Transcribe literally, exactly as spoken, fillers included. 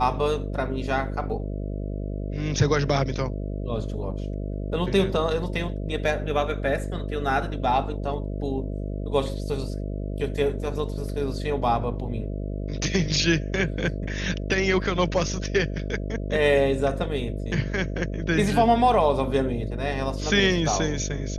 Barba, pra mim, já acabou. Hum, você gosta de barba, então? Gosto, gosto. Eu não tenho tanto, eu não tenho, minha, minha barba é péssima, eu não tenho nada de barba, então, tipo, eu gosto de pessoas que eu tenho, as outras pessoas que tenham barba por mim. Entendi. Tem eu que eu não posso ter. É, exatamente. Entendi. E de forma amorosa, obviamente, né? Relacionamento sim, e tal. sim, sim, sim.